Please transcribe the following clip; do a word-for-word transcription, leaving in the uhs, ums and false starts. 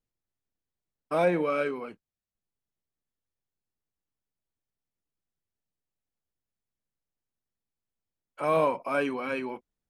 ايوه ايوه ايوه. اه ايوه ايوه.